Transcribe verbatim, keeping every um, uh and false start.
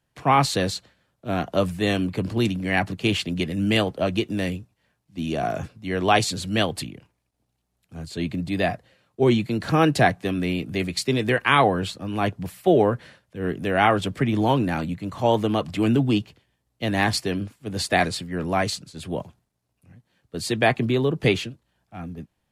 process uh, of them completing your application and getting mailed, uh, getting the the uh, your license mailed to you. Uh, so you can do that, or you can contact them. They they've extended their hours, unlike before. Their their hours are pretty long now. You can call them up during the week and ask them for the status of your license as well. Right? But sit back and be a little patient. Um,